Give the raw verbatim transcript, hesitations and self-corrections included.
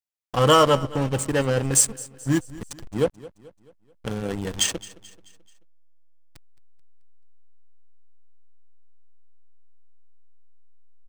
ara ara bu konuda fire vermesi büyük etkiliyor e, yarışı.